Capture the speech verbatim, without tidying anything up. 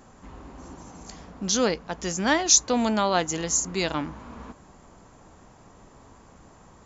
джой а ты знаешь что мы наладили с сбером